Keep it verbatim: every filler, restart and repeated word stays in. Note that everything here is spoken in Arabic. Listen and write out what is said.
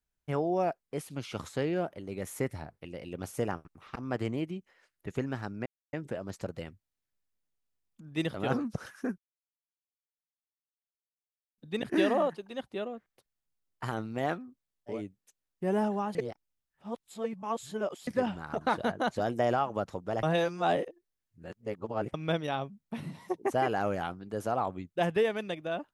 هو اسم الشخصيه اللي جسدها اللي, اللي مثلها محمد هنيدي في فيلم همام في امستردام. اديني اختيارات. تمام. اديني اختيارات اديني اختيارات. همام و... عيد. يا لهوي عسل. إيه، حط صيب عسل يا استاذ. يا عم سؤال السؤال ده يلخبط، خد بالك. ما هي ما هي ده ده الجمهور عليك. همام يا عم. سهل قوي يا عم، ده سؤال عبيط. ده هدية منك ده.